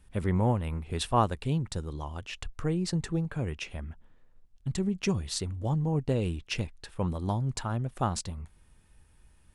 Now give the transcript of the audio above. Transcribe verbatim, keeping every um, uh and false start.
Every morning his father came to the lodge to praise and to encourage him, and to rejoice in one more day checked from the long time of fasting.